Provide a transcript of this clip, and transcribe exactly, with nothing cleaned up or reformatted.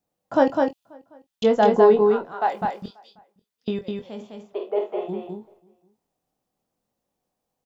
Contagious are going up, but we we hesitate the same.